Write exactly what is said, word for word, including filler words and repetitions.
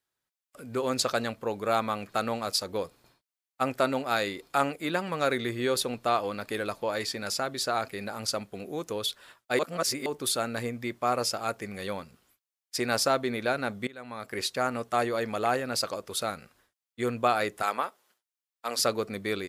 doon sa kanyang programang Tanong at Sagot. Ang tanong ay, ang ilang mga relihiyosong tao na kilala ko ay sinasabi sa akin na ang sampung utos ay mga utusan na hindi para sa atin ngayon. Sinasabi nila na bilang mga Kristiyano tayo ay malaya na sa kautusan. Yun ba ay tama? Ang sagot ni Billy,